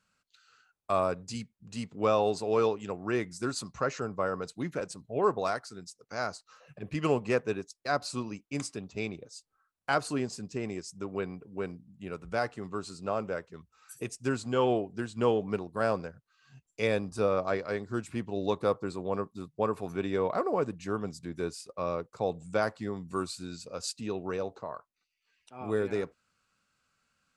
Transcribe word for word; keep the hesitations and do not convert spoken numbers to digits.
uh, deep, deep wells, oil, you know, rigs. There's some pressure environments. We've had some horrible accidents in the past, and people don't get that it's absolutely instantaneous, absolutely instantaneous. The when, when, you know, the vacuum versus non-vacuum, it's, there's no, there's no middle ground there. And uh, I, I encourage people to look up. There's a wonderful, there's a wonderful video. I don't know why the Germans do this, uh, called vacuum versus a steel rail car, oh, where yeah. they